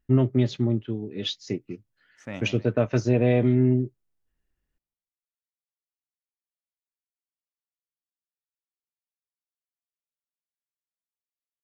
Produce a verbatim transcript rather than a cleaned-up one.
não conheço muito este sítio. O que eu estou a Sim. tentar fazer é, hum,